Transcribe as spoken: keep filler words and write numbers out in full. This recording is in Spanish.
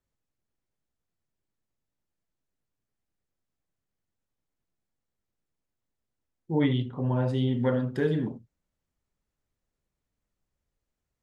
Uy, ¿cómo así? Bueno, entonces,